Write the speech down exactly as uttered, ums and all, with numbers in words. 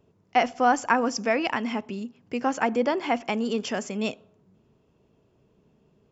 At first I was very unhappy because I didn't have any interest in it.